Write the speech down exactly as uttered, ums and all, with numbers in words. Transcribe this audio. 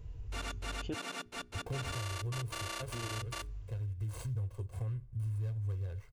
Colt a renoncé à ce poste car il décide d'entreprendre divers voyages.